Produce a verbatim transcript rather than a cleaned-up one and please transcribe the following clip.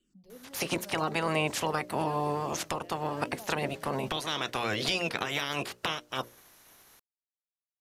psychicky labilný človek, o, športovo extrémne výkonný. Poznáme to yin a yang, pa a